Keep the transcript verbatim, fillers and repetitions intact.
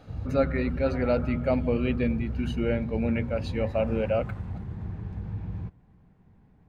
Prozake ikasgelatik kanpo egiten dituzuen komunikazio jarduerak?